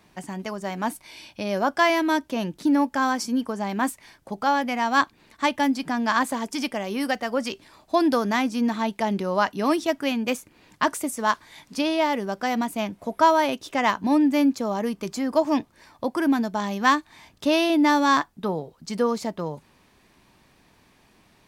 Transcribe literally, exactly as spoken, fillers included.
さんでございます、えー、和歌山県紀の川市にございます小川寺は拝観時間が朝はちじから夕方ごじ、本堂内陣の拝観料はよんひゃくえんです。アクセスは ジェイアール 和歌山線小川駅から門前町を歩いてじゅうごふん、お車の場合は京奈和道自動車道